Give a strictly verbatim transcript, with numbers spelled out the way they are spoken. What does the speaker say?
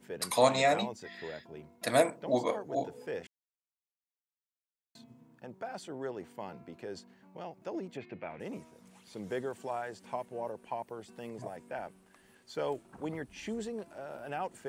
قواني يعني تمام. و... And bass are really fun because, well, they'll eat just about anything. Some bigger flies, topwater poppers, things like that. So when you're choosing uh, an outfit